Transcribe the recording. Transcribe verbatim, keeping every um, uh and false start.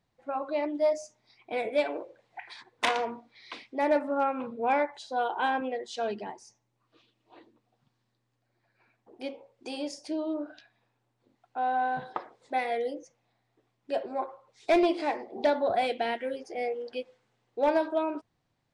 programmed this, and it didn't, um, none of them worked, so I'm going to show you guys. Get these two uh, batteries. Get one, any kind of double A batteries, and get one of them.